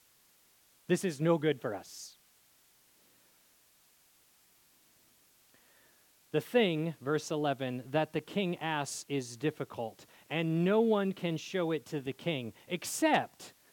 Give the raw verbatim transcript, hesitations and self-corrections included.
This is no good for us. The thing, verse eleven, that the king asks is difficult, and no one can show it to the king, except